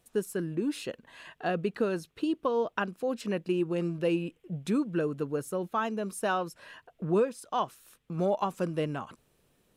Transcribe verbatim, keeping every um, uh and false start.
the solution? Uh, because people, unfortunately, when they do blow the whistle, find themselves worse off more often than not.